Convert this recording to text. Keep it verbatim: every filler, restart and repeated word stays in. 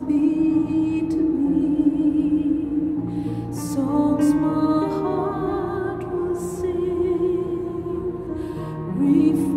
Be to me songs my heart will sing.